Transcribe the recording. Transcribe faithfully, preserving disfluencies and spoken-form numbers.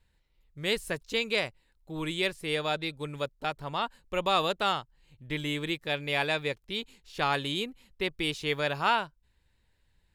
में सच्चें गै कूरियर सेवा दी गुणवत्ता थमां प्रभावत आं। डलीवरी करने आह्‌ला व्यक्ति शालीन ते पेशेवर हा।